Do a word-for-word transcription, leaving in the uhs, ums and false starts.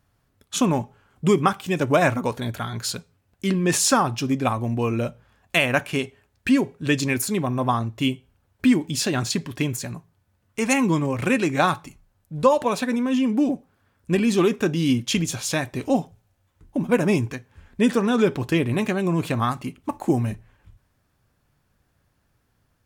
Sono due macchine da guerra Goten e Trunks. Il messaggio di Dragon Ball era che più le generazioni vanno avanti, più i Saiyan si potenziano e vengono relegati dopo la saga di Majin Buu nell'isoletta di C diciassette. Oh, oh ma veramente? Nel torneo del potere neanche vengono chiamati? Ma come?